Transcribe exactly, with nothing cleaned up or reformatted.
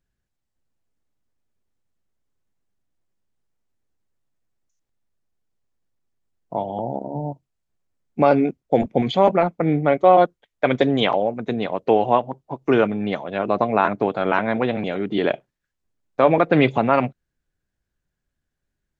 อ๋อมันผมผมชอบนะมันมันก็แต่มันจะเหนียวมันจะเหนียวตัวเพราะเพราะเพราะเกลือมันเหนียวใช่ไหมเราต้องล้างตัวแต่ล้างไงมันก็ยังเหนียวอยู่ดีแหละแต่ว่ามันก็จะมีความน่ารำ